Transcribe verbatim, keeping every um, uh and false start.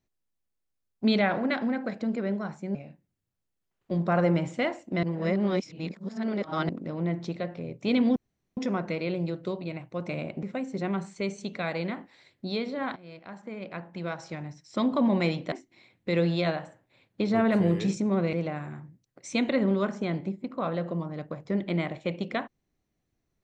Mira, una, una cuestión que vengo haciendo un par de meses, me mudé en una de una chica que tiene mu- mucho material en YouTube y en Spotify, se llama Ceci Carena, y ella eh, hace activaciones, son como meditaciones, pero guiadas. Ella habla Ok, muchísimo de la, siempre de un lugar científico, habla como de la cuestión energética